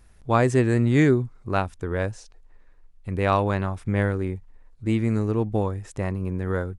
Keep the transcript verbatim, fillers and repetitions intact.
"Wiser than you," laughed the rest, and they all went off merrily, leaving the little boy standing in the road.